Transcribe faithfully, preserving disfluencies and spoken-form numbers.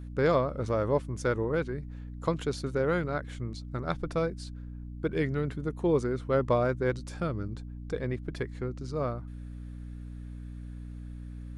They are, as I have often said already, conscious of their own actions and appetites, but ignorant of the causes whereby they are determined to any particular desire.